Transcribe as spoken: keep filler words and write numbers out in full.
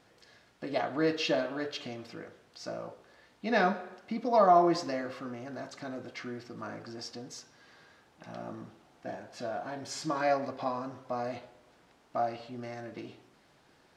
But yeah, Rich, uh, Rich came through. So, you know, people are always there for me, and that's kind of the truth of my existence. Um, that uh, I'm smiled upon by, by humanity.